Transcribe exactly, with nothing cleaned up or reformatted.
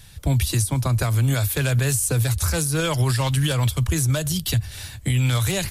Pompiers sont intervenus à Fellabès vers treize heures aujourd'hui à l'entreprise Madic. Une réaction